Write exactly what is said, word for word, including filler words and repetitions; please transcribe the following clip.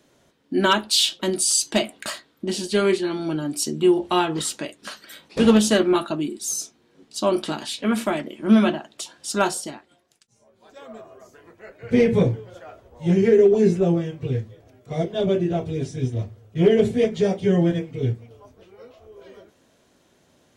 notch and speck. This is the original Monansi. Due all respect. Pick up yourself, Maccabees. Sound Clash every Friday. Remember that. Selassie. People, you hear the Whistler when he play. Because I never did that play Sizzler. You hear the fake Jack here when he play.